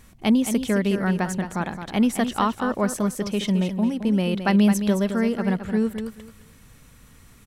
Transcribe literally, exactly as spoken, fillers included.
Any security or investment product, any such offer or solicitation may only be made by means of delivery of an approved